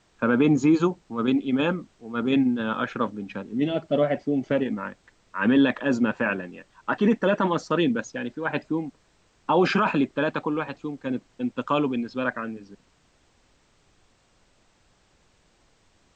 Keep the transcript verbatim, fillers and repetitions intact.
فما بين زيزو وما بين امام وما بين آه، اشرف بن شرقي، مين اكتر واحد فيهم فارق معاك، عامل لك ازمه فعلا يعني؟ اكيد الثلاثه مقصرين، بس يعني في واحد فيهم، او اشرح لي الثلاثه كل واحد فيهم كانت انتقاله بالنسبه لك عامل ازاي.